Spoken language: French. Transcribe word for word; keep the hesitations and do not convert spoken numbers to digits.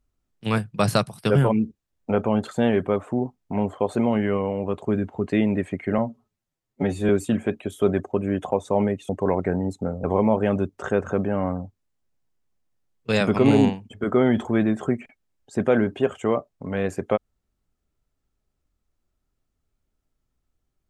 Ouais, bah ça apporte rien. L'apport nu- l'apport nutritionnel n'est pas fou. Bon, forcément, il y a- on va trouver des protéines, des féculents, mais c'est aussi le fait que ce soit des produits transformés qui sont pour l'organisme. Il n'y a vraiment rien de très très bien, hein. Ouais, y Tu a peux quand même, vraiment. tu peux quand même y trouver des trucs. C'est pas le pire, tu vois, mais c'est pas